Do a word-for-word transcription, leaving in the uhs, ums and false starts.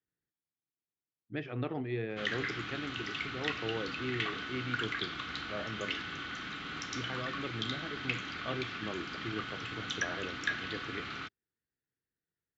ماشي أندرهم آآ لو أنت بتتكلم بالأسلوب دوّة فهو إيه إيه دي دوت كوم ده أندرهم، في حاجة أكبر منها اسمه أرسنال ما فيش غير تسعتاشر واحد في العالم عشان كده اتفاجئت.